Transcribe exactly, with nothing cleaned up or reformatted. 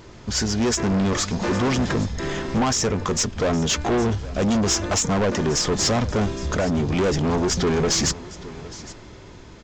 С известным нью-йоркским художником, мастером концептуальной школы, одним из основателей соцарта, крайне влиятельного в истории российского